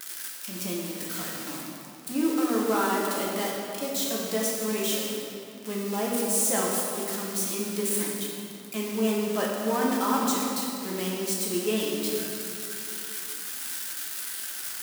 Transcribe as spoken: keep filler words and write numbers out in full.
continued the Cardinal. You are arrived at that pitch of desperation when life itself becomes indifferent, and when but one object remains to be gained.